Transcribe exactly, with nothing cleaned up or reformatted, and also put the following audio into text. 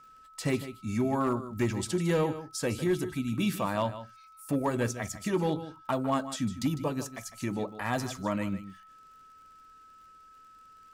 take your Visual Studio, say, here's the P D B file for this executable. I want to debug this executable as it's running